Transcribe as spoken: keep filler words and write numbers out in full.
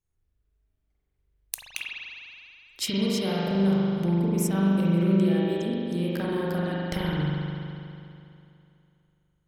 Kimu kyakuna bw'okubisaamu emirundi abiri yeekanankana ttaano.